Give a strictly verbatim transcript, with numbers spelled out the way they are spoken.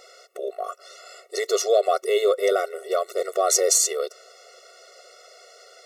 puhumaan. Ja sitten jos huomaa, että ei ole elänyt ja on tehnyt vaan sessioita,